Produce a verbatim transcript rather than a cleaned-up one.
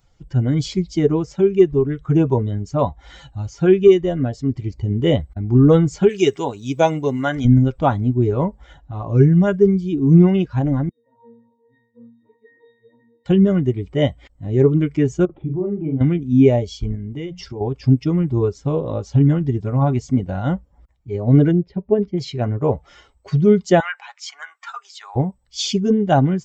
부터는 실제로 설계도를 그려보면서 어, 설계에 대한 말씀을 드릴 텐데, 물론 설계도 이 방법만 있는 것도 아니고요. 어, 얼마든지 응용이 가능합니다. 설명을 드릴 때 어, 여러분들께서 기본 개념을 이해하시는데 주로 중점을 두어서 어, 설명을 드리도록 하겠습니다. 예, 오늘은 첫 번째 시간으로 구들장을 받치는 턱이죠. 식은담을